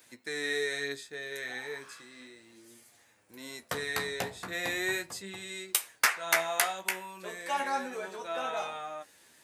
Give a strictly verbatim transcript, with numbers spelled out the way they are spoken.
নিতে এসেছি নিতে এসেছি শ্রাবণে।